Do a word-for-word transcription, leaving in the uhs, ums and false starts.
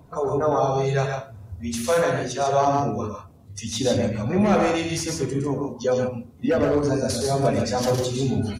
kawona wabeera ekifaananyi ekyabambuwa tekirabika mulimu abeera ebise kwe tulina okugjamu eri abalowooza nga soyambala ekyambalo kirimu